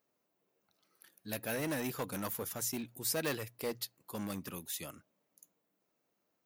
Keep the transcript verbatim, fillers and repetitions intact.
La cadena dijo que no fue fácil usar el sketch como introducción.